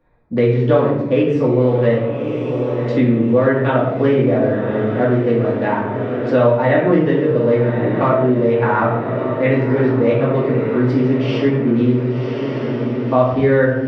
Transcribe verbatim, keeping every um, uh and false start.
They just don't. It takes a little bit to learn how to play together and everything like that. So I definitely think that the Lakers, the continuity they have, and as good as they have looked in the preseason, should be up here